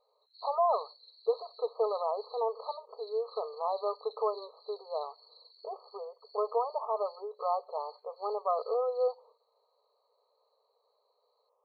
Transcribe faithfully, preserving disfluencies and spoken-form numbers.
Hello, this is Priscilla Rice, and I'm coming to you from Live Oak Recording Studio. This week, we're going to have a rebroadcast of one of our earlier